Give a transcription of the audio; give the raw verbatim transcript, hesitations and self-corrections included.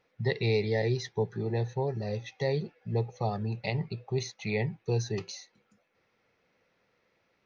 The area is popular for lifestyle, log farming and equestrian pursuits.